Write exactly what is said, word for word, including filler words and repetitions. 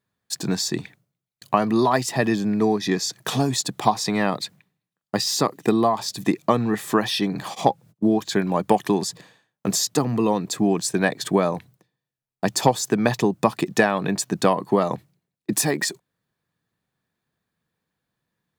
Obstinacy. I am lightheaded and nauseous, close to passing out. I suck the last of the unrefreshing hot water in my bottles and stumble on towards the next well. I toss the metal bucket down into the dark well. It takes